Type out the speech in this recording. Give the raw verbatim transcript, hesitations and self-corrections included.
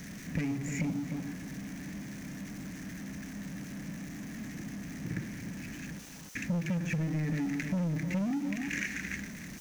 pezzi. Vi faccio vedere gli ultimi.